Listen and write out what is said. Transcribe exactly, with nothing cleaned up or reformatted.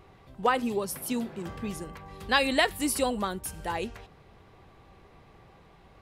while he was still in prison. Now you left this young man to die.